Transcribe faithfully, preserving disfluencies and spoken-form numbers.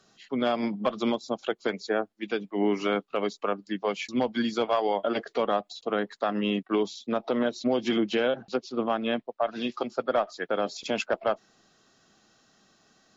wpłynęła bardzo mocno frekwencja. Widać było, że Prawo i Sprawiedliwość zmobilizowało elektorat z projektami plus. Natomiast młodzi ludzie zdecydowanie poparli Konfederację. Teraz ciężka praca.